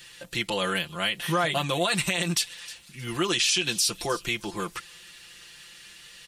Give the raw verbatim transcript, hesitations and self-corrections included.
people are in, right? Right. On the one hand, you really shouldn't support people who are